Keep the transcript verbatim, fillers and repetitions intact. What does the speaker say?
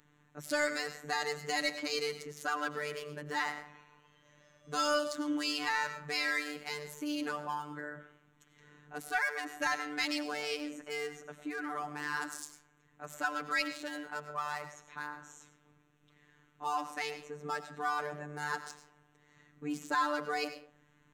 a service that is dedicated to celebrating the dead, those whom we have buried and see no longer, a service that in many ways is a funeral mass, a celebration of lives past. All Saints is much broader than that. We celebrate